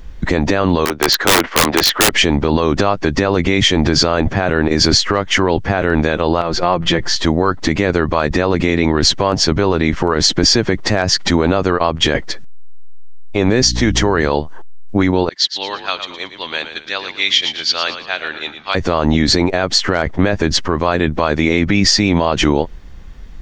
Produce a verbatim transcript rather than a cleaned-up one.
You can download this code from description below. The delegation design pattern is a structural pattern that allows objects to work together by delegating responsibility for a specific task to another object. In this tutorial, we will explore how to implement the delegation design pattern in Python using abstract methods provided by the A B C module.